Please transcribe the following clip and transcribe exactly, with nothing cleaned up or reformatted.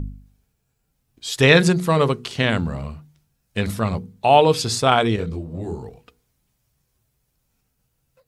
stands in front of a camera in front of all of society and the world